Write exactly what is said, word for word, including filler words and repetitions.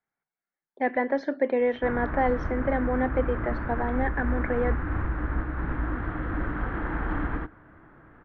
La planta superior es remata al centre amb una petita espadanya amb un rellotge.